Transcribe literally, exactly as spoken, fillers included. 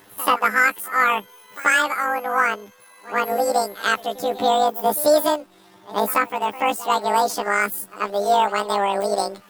said the Hawks are five oh and one when leading after two periods this season. They suffered their first regulation loss of the year when they were leading.